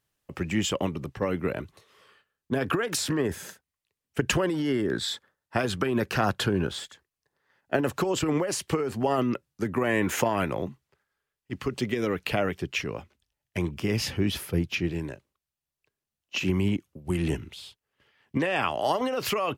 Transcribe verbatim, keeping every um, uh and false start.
a producer onto the program. Now, Greg Smith, for twenty years, has been a cartoonist. And, of course, when West Perth won the grand final, he put together a caricature. And guess who's featured in it? Jimmy Williams. Now, I'm going to throw a